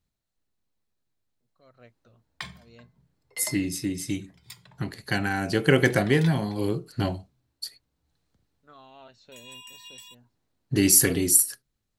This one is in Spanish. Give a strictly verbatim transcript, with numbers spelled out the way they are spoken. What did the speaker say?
Correcto, está bien. Sí, sí, sí. Aunque Canadá, yo creo que también, no, no. Sí. No, eso es, es Suecia. Listo, listo.